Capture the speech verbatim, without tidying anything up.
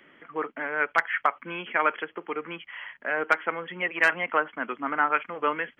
tak špatných, ale přesto podobných, tak samozřejmě výrazně klesne. To znamená, začnou velmi